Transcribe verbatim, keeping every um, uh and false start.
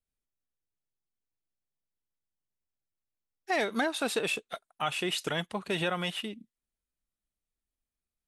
É, mas eu achei, achei estranho porque geralmente